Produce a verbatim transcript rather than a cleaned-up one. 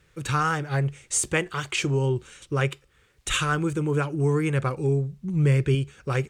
time and spent actual like time with them without worrying about, oh, maybe like